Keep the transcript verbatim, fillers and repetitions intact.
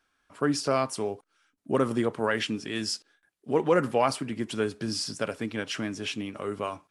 pre-starts or whatever the operations is, what, what advice would you give to those businesses that are thinking of transitioning over